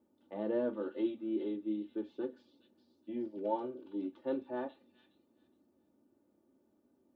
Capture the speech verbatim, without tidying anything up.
ADAV or A D A V Fish six, you've won the ten pack